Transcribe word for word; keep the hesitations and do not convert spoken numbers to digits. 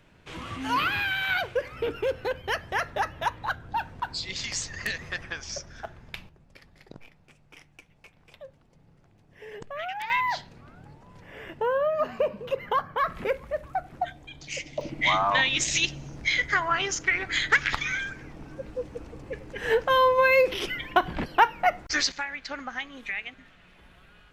Jesus. Oh my god. Wow. No, you see how I scream? Oh my god. There's a fiery totem behind you, Dragon.